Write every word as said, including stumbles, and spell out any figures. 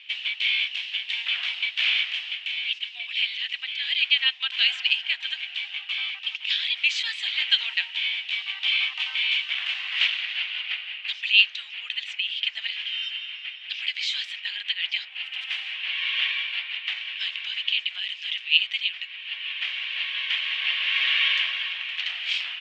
എന്റെ മോളെ അല്ലാതെ മറ്റാരെയും ഞാൻ ആത്മാർത്ഥമായി സ്നേഹിക്കാത്തത് എനിക്ക് ആരെയും വിശ്വാസമില്ലാത്തതുകൊണ്ടാണ്. നമ്മളെ ഏറ്റവും കൂടുതൽ സ്നേഹിക്കുന്നവര് നമ്മുടെ വിശ്വാസം തകർന്നു കഴിഞ്ഞാൽ അനുഭവിക്കേണ്ടി വരുന്ന ഒരു വേദനയുണ്ട്.